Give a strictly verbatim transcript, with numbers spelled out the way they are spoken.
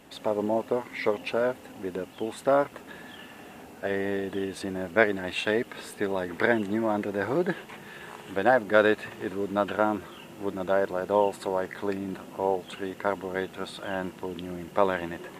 It's power motor, short shaft with a pull start. It is in a very nice shape, still like brand new under the hood. When I've got it, it would not run, would not idle at all, so I cleaned all three carburetors and put new impeller in it.